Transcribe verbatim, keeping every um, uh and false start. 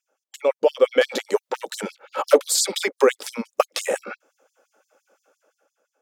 Do not bother mending your broken. I will simply break them again.